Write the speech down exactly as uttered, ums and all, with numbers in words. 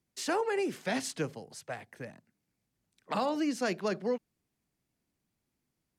so many festivals back then. All these like like World